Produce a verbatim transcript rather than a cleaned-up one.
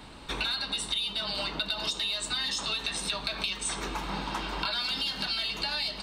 Надо быстрее домой, потому что я знаю, что это все капец. Она моментом налетает.